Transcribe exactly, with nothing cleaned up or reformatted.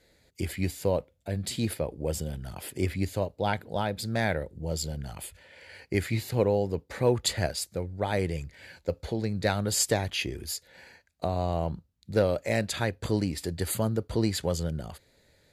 if you thought Antifa wasn't enough, if you thought Black Lives Matter wasn't enough, if you thought all the protests, the rioting, the pulling down of statues, um, the anti-police, the defund the police wasn't enough,